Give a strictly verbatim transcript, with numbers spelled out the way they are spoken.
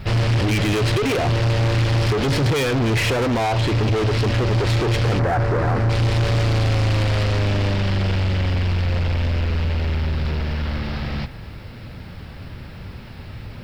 we do this video. So this is him. You shut him off so you can hear the centrifugal switch come back down.